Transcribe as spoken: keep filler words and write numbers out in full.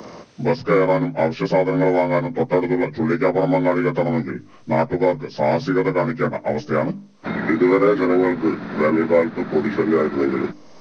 Bus കയറാനും അവശ്യ സാധനങ്ങൾ വാങ്ങാനും തൊട്ടടുത്തുള്ള ചുള്ളിക്കാപ്പുറമങ്ങാടിയിലെത്തണമെങ്കിൽ നാട്ടുകാർക്ക് സാഹസികത കാണിക്കേണ്ട അവസ്ഥയാണ്. ഇതുവരെ ജനങ്ങൾക്ക് വേനൽക്കാലത്ത് പൊടിശല്യമായിരുന്നെങ്കിലും